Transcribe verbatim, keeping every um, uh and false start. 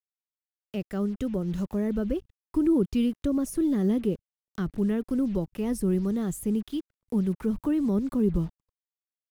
একাউণ্টটো বন্ধ কৰাৰ বাবে কোনো অতিৰিক্ত মাচুল নালাগে। আপোনাৰ কোনো বকেয়া জৰিমনা আছে নেকি অনুগ্ৰহ কৰি মন কৰিব।